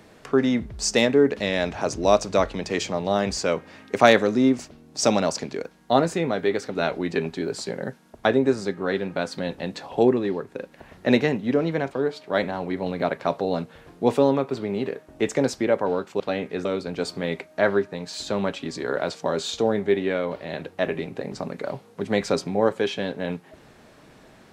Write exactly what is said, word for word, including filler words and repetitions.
pretty standard and has lots of documentation online, so if I ever leave, someone else can do it. Honestly, my biggest complaint is that we didn't do this sooner. I think this is a great investment and totally worth it. And again, you don't even have first. Right now, we've only got a couple and we'll fill them up as we need it. It's gonna speed up our workflow is those and just make everything so much easier as far as storing video and editing things on the go, which makes us more efficient and